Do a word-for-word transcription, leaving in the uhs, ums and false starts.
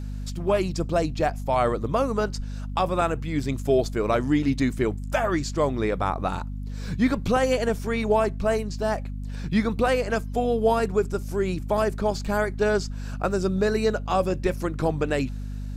way to play Jetfire at the moment other than abusing Force Field. I really do feel very strongly about that. You can play it in a free wide planes deck. You can play it in a four wide with the free five cost characters, and there's a million other different combinations.